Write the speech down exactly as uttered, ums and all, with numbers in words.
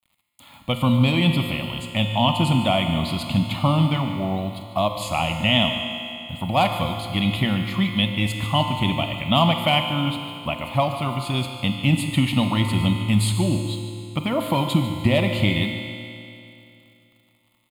But for millions of families, an autism diagnosis can turn their worlds upside down. And for Black folks, getting care and treatment is complicated by economic factors, lack of health services, and institutional racism in schools. But there are folks who've dedicated